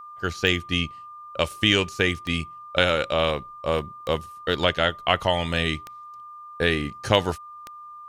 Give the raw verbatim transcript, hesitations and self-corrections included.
safety, a field safety, uh, uh, uh, uh, like I, I call him a a cover